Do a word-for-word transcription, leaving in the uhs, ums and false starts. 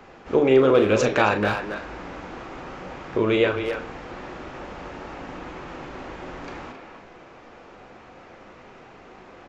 ลูกนี้มันวันหยุดราชการนะรู้หรือยัง